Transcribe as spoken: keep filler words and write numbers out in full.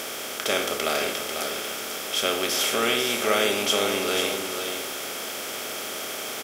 damper blade. So with three grains on the